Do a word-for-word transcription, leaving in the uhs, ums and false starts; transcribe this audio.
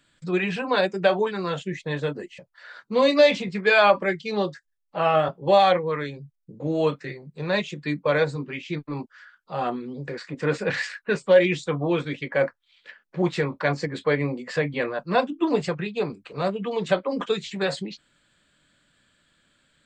режима, это довольно насущная задача. Но иначе тебя опрокинут а, варвары, готы, иначе ты по разным причинам, а, так сказать, растворишься в воздухе, как Путин в конце господина Гексогена. Надо думать о преемнике, надо думать о том, кто тебя сместит.